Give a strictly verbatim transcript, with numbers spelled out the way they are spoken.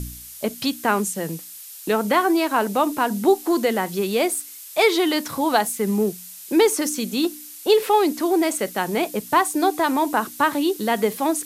et Pete Townshend. Leur dernier album parle beaucoup de la vieillesse et je le trouve assez mou. Mais ceci dit, ils font une tournée cette année et passent notamment par Paris, La Défense